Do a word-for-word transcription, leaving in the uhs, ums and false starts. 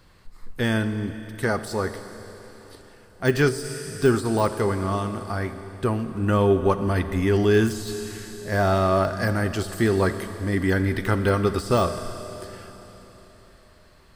And Cap's like, I just, there's a lot going on. I don't know what my deal is. Uh, and I just feel like maybe I need to come down to the sub.